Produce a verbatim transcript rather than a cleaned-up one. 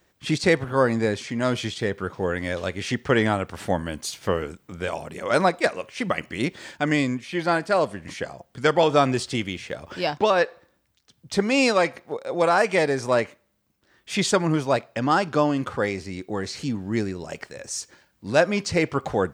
she's tape recording this. She knows she's tape recording it. Like, is she putting on a performance for the audio? And like, yeah, look, she might be. I mean, she's on a television show. They're both on this T V show. Yeah. But to me, like, what I get is like, she's someone who's like, am I going crazy or is he really like this? Let me tape record